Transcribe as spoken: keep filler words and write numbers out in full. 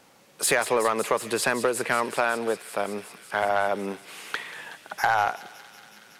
Seattle around the twelfth of December is the current plan, with um, um, uh,